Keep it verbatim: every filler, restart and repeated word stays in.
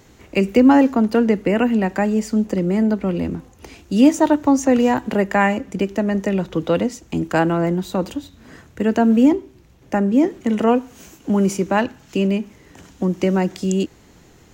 El tema del control de perros en la calle es un tremendo problema y esa responsabilidad recae directamente en los tutores, en cada uno de nosotros, pero también, también el rol municipal tiene un tema aquí